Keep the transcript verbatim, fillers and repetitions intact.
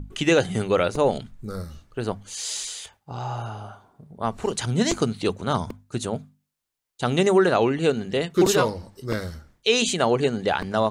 기대가 되는 거라서. 네. 그래서 아, 아 포르 작년에 건너뛰었구나. 그죠? 작년에 원래 나올 해였는데 포르자 네. 에잇이 나올 해였는데 안 나왔